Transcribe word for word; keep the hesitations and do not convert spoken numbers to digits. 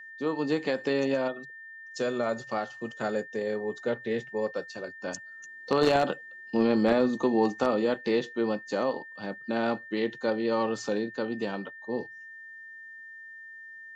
जो मुझे कहते हैं यार चल आज फास्ट फूड खा लेते हैं, वो उसका टेस्ट बहुत अच्छा लगता है। तो यार मैं मैं उसको बोलता हूँ यार टेस्ट पे मत जाओ, अपना पेट का भी और शरीर का भी ध्यान रखो।